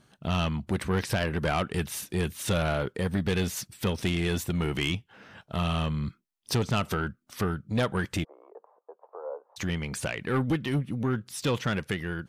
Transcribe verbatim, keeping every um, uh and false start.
um, which we're excited about. It's it's uh, every bit as filthy as the movie. Um, so it's not for, for network T V. It's, it's for a streaming site. Or we're, we're still trying to figure